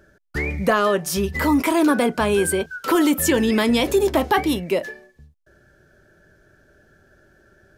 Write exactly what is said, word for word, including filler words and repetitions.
Da oggi, con Crema Bel Paese, collezioni i magneti di Peppa Pig.